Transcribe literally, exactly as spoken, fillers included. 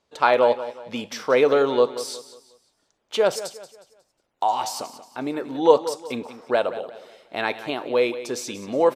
title, the trailer looks just awesome. I mean, it looks incredible, and I can't wait to see more